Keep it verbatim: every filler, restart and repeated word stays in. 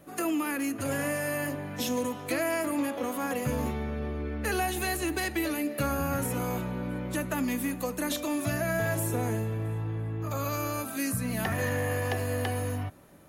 Teu marido é, juro quero me provarei. Ele às vezes baby lá em casa, já tá me vi com outras conversas. Oh, vizinha, é.